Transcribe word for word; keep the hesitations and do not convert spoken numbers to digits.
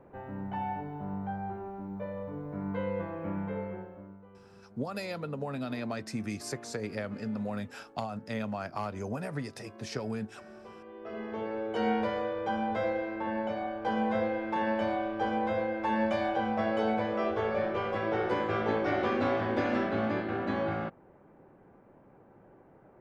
one a m in the morning on A M I T V, six a m in the morning on A M I Audio, whenever you take the show in.